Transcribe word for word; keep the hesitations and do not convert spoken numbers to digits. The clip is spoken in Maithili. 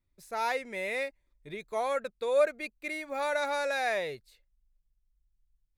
व्यवसायमे रिकॉर्ड तोड़ बिक्री भऽ रहल अछि।